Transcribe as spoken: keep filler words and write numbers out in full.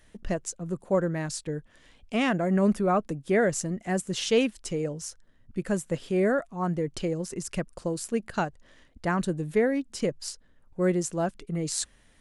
pets of the quartermaster and are known throughout the garrison as the shaved-tails because the hair on their tails is kept closely cut down to the very tips where it is left in a